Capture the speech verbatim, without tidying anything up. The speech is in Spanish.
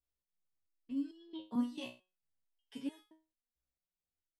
Sí, oye, creo